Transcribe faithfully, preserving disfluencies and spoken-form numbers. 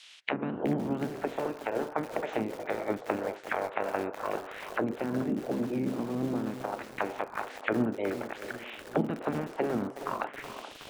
Ya, ben onu müzik taşırken farklı bir şey eee, göstermek istiyorum kenarlıkta. Hani kendi o ilgi alanımla mesela bir çalışmak istiyorum da diyebiliriz. Burada sanırım senin, aaa,